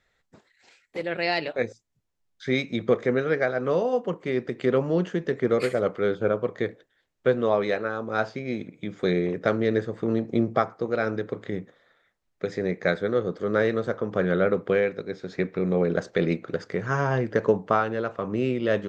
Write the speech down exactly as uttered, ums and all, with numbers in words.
Te lo regalo. Pues, sí, ¿y por qué me regala? No, porque te quiero mucho y te quiero regalar, pero eso era porque pues no había nada más y, y fue también eso fue un im- impacto grande porque pues en el caso de nosotros nadie nos acompañó al aeropuerto, que eso siempre uno ve en las películas, que ay, te acompaña la familia,